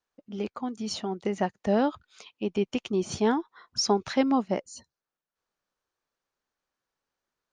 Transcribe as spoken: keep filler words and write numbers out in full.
Les conditions des acteurs et des techniciens sont très mauvaises.